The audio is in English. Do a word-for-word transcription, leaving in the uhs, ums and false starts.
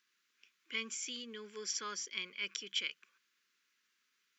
Pansy Novosource and Accucheck